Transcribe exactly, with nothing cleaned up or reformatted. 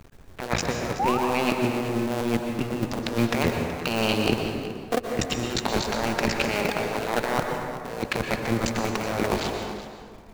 Gracias, estoy muy, muy potente y estímulos constantes que a la larga hay que afecten bastante a los